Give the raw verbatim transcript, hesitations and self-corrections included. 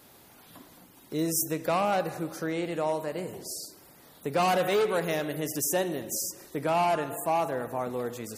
is the God who created all that is, the God of Abraham and his descendants, the God and Father of our Lord Jesus